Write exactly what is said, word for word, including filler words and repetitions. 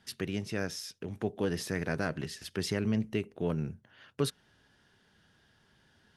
experiencias un poco desagradables, especialmente con, pues,